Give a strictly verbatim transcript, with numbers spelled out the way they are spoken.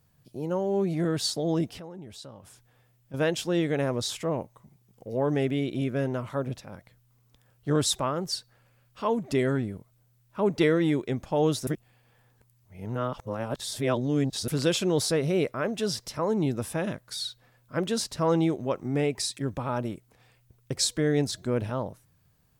you know, you're slowly killing yourself. Eventually, you're going to have a stroke or maybe even a heart attack. Your response? How dare you? How dare you impose the... The physician will say, hey, I'm just telling you the facts. I'm just telling you what makes your body experience good health.